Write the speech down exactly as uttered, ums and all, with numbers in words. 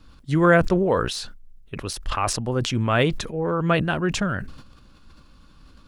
You were at the wars. It was possible that you might or might not return.